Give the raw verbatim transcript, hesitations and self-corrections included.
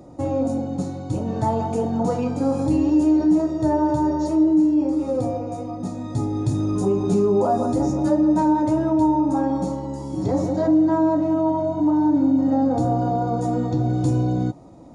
And I can wait to feel you touching me again. With you I'm just another woman, just another